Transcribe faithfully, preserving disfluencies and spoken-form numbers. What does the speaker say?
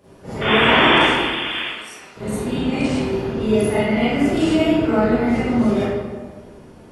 Steve y está en el Steve probablemente como yo.